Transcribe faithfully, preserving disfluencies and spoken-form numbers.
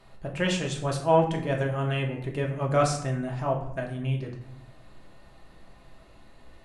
Patricius was altogether unable to give Augustine the help that he needed.